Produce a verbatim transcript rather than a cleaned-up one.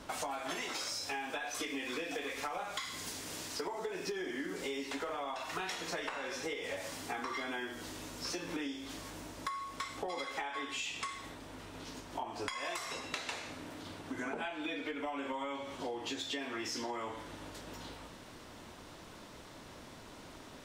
five minutes, and that's given it a little bit of colour. So what we're going to do is we've got our mashed potatoes here, and we're going to simply pour the cabbage onto there. We're going to add a little bit of olive oil, or just generally some oil,